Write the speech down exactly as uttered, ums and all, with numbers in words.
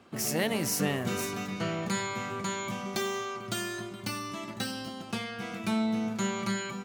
makes any sense.